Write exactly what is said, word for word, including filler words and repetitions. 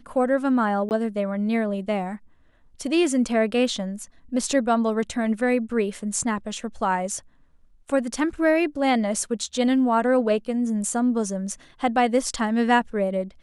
quarter of a mile whether they were nearly there. To these interrogations, Mister Bumble returned very brief and snappish replies, for the temporary blandness which gin and water awakens in some bosoms had by this time evaporated,